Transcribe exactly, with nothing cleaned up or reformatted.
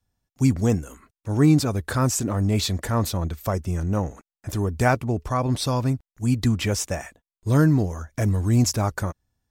We win them. Marines are the constant our nation counts on to fight the unknown. And through adaptable problem solving, we do just that. Learn more at marines dot com.